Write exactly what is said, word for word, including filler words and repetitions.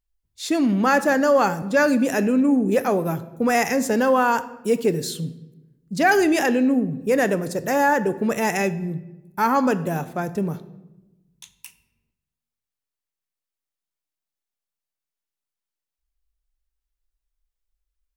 Shin mata nawa Jarumi Ali Nuhu ya aura kuma ‘ya'yansa nawa yake da su? Jarumi Ali Nuhu yana da mace ɗaya da kuma ‘ya'ya biyu, Ahmad da Fatima.